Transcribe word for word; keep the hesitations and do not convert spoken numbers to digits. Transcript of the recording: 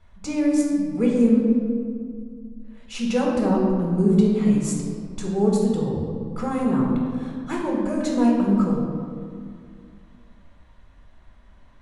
Dearest William. She jumped up and moved in haste towards the door, crying out, I will go to my uncle.